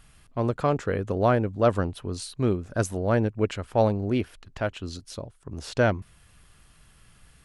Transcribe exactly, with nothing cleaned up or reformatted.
On the contrary, the line of leverance was smooth, as the line at which a falling leaf detaches itself from the stem.